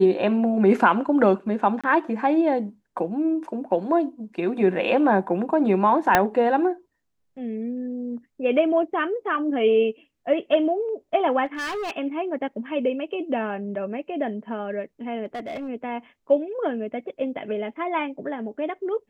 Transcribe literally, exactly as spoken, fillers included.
thì em mua mỹ phẩm cũng được, mỹ phẩm Thái chị thấy ờ, cũng cũng cũng á, kiểu vừa rẻ mà cũng có nhiều món xài ok lắm á. Ừm, vậy đi mua sắm xong thì ý, em muốn ý là qua Thái nha, em thấy người ta cũng hay đi mấy cái đền rồi mấy cái đền thờ rồi hay là người ta để người ta cúng rồi người ta check in, tại vì là Thái Lan cũng là một cái đất nước